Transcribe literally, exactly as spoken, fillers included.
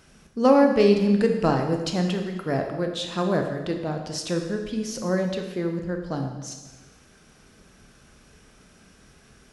Laura bade him good-bye with tender regret, which, however, did not disturb her peace or interfere with her plans.